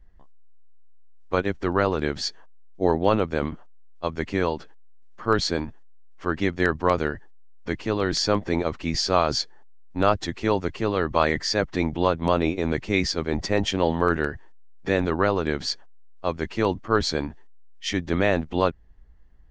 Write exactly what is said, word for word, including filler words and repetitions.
But if the relatives, or one of them, of the killed person, forgive their brother, the killer's something of qisas, not to kill the killer by accepting blood money in the case of intentional murder, then the relatives, of the killed person, should demand blood